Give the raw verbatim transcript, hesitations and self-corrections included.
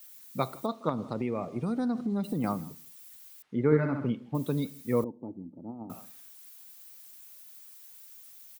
バックパッカーの旅はいろいろな国の人に会うんです。いろいろな国、本当にヨーロッパ人から